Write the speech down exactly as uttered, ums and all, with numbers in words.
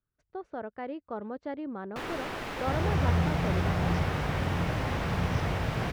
ସମସ୍ତ ସରକାରୀ କର୍ମଚାରୀମାନଙ୍କର ଦରମା ହ୍ରାସ କରିବା।